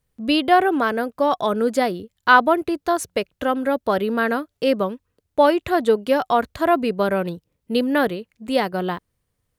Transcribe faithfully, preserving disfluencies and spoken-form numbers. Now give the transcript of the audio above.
ବିଡରମାନଙ୍କ ଅନୁଯାୟୀ ଆବଣ୍ଟିତ ସ୍ପେକ୍ଟ୍ରମର ପରିମାଣ ଏବଂ ପଇଠଯୋଗ୍ୟ ଅର୍ଥର ବିବରଣୀ ନିମ୍ନରେ ଦିଆଗଲା ।